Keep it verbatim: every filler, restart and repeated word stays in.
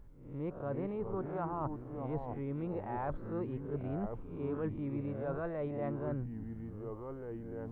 मैं कदे नहीं सोचा हाँ ये स्ट्रीमिंग ऐप्स एक दिन केबल टीवी की जगह ले लैंगन।